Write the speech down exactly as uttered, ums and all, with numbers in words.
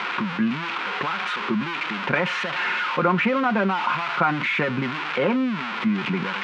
publikplats och publikt intresse, och de skillnaderna har kanske blivit ännu tydligare